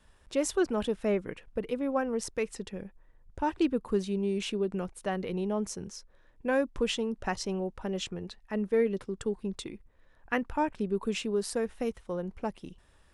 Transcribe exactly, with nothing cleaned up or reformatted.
Jess was not a favourite, but everyone respected her, partly because you knew she would not stand any nonsense, no pushing, patting or punishment, and very little talking to, and partly because she was so faithful and plucky.